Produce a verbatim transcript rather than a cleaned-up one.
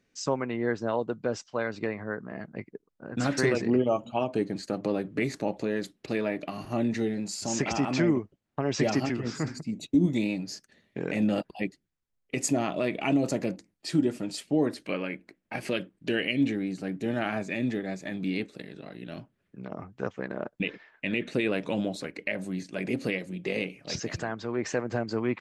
so many years now. All the best players are getting hurt, man. Like, it's not crazy. To like lead off topic and stuff, but like baseball players play like a hundred and some sixty-two, like, one sixty-two, yeah, one sixty-two games, yeah. and uh, like it's not like I know it's like a two different sports, but like I feel like their injuries, like they're not as injured as N B A players are, you know. No, definitely not. They, and they play like almost like every like they play every day, like six times a week, seven times a week.